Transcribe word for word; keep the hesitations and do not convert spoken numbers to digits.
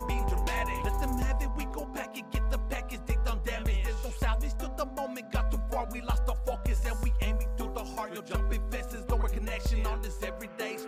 being dramatic. Let them have it, we go back and get the package, they done damage. There's no salvage till the moment got too far, we lost our focus. And we aiming through the heart, you're jumping fences, lower connection on this everyday